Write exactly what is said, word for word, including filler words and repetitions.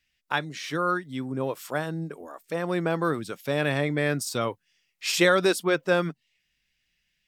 I'm sure you know a friend or a family member who's a fan of Hangman, so share this with them.